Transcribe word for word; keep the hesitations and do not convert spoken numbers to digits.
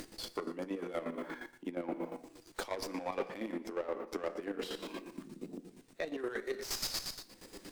for many of them, you know, caused them a lot of pain throughout throughout the years. And you're, it's